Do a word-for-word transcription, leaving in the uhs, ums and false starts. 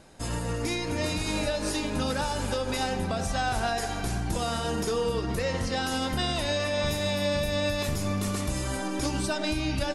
Y reías ignorándome al pasar cuando te llamé. Tus amigas